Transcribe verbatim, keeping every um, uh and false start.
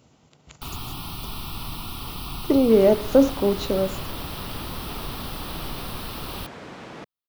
Привет, соскучилась.